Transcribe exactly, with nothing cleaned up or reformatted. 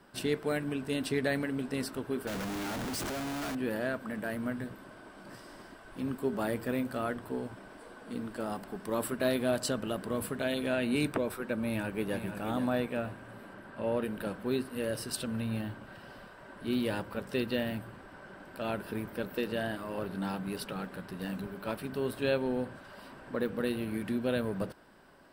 छः पॉइंट मिलते हैं, छः डायमंड मिलते हैं, इसका कोई फ़ायदा नहीं है। आप इस तरह जो है अपने डायमंड इनको बाय करें कार्ड को, इनका आपको प्रॉफिट आएगा, अच्छा भला प्रॉफिट आएगा। यही प्रॉफिट हमें आगे जाके काम आएगा और इनका कोई सिस्टम नहीं है। यही आप करते जाएं, कार्ड ख़रीद करते जाएं और जनाब ये स्टार्ट करते जाएं, क्योंकि काफ़ी दोस्त जो है वो बड़े बड़े जो यूट्यूबर हैं वो बता